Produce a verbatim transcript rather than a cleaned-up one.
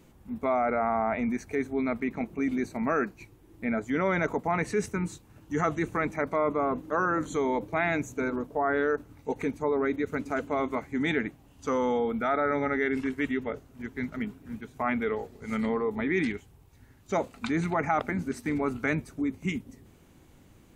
but uh, in this case will not be completely submerged. And as you know, in aquaponic systems, you have different type of uh, herbs or plants that require or can tolerate different type of uh, humidity. So that I don't want to get in this video, but you can, I mean, you can just find it all in another of my videos. So this is what happens. The steam was vent with heat.